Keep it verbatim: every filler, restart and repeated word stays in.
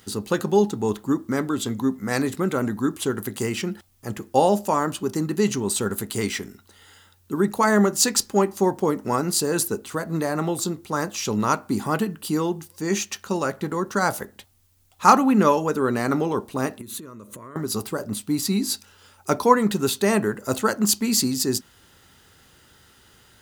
is applicable to both group members and group management under group certification and to all farms with individual certification. The requirement six point four point one says that threatened animals and plants shall not be hunted, killed, fished, collected, or trafficked. How do we know whether an animal or plant you see on the farm is a threatened species? According to the standard, a threatened species is